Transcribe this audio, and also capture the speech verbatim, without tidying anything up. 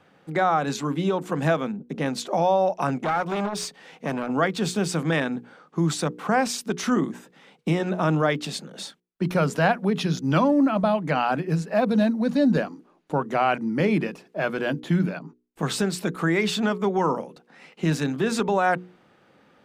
God is revealed from heaven against all ungodliness and unrighteousness of men who suppress the truth in unrighteousness. Because that which is known about God is evident within them, for God made it evident to them. For since the creation of the world, his invisible attributes